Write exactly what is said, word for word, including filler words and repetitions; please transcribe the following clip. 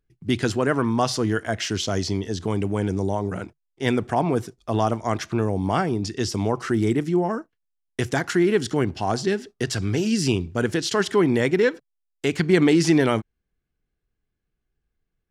because whatever muscle you're exercising is going to win in the long run. And the problem with a lot of entrepreneurial minds is the more creative you are, if that creative is going positive, it's amazing. But if it starts going negative, it could be amazing in a